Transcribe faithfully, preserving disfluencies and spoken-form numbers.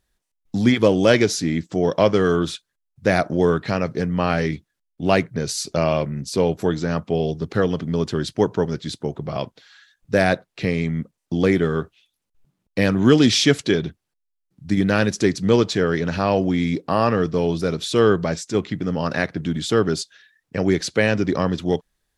leave a legacy for others that were kind of in my likeness. Um, so, for example, the Paralympic Military Sport Program that you spoke about, that came later and really shifted the United States military and how we honor those that have served by still keeping them on active duty service. And we expanded the Army's World